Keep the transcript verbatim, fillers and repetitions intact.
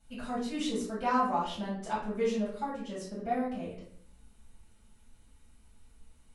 Cartouches for Gavroche meant a provision of cartridges for the barricade.